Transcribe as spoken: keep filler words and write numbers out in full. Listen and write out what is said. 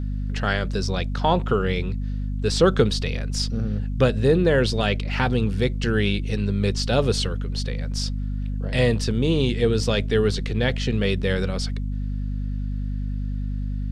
Triumph is like conquering the circumstance, mm-hmm. but then there's like having victory in the midst of a circumstance. Right. And to me, it was like there was a connection made there that I was like,